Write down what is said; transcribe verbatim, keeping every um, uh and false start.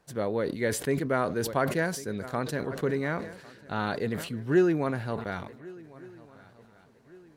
about what you guys think about this podcast and the content we're putting out. Uh, and if you really want to help out,